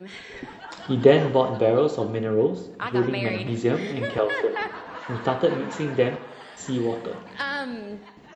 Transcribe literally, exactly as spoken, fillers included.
He then bought barrels of minerals, including magnesium and calcium, and started mixing them with seawater. Um...